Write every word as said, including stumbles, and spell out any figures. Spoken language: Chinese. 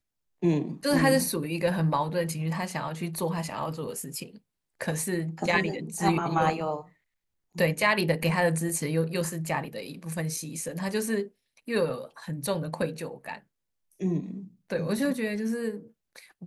嗯就是他是嗯，属于一个很矛盾的情绪，他想要去做他想要做的事情，可是可是家里的资他妈妈源又又对嗯家里的给他的支持又又是家里的一部分牺牲，他就是又有很重的愧疚感。嗯对，我就嗯觉得就是